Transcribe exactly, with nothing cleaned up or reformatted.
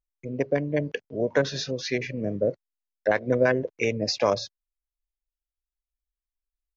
Independent Voters Association member Ragnvald A. Nestos.